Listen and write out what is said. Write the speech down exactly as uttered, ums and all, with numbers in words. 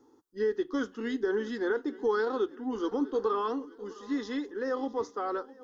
Il a été construit dans l'usine Latécoère de Toulouse-Montauban où siégeait l'Aéropostale.